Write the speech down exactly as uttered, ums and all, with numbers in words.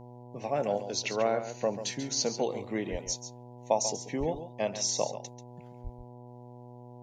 Vinyl is derived from two simple ingredients, fossil fuel and salt.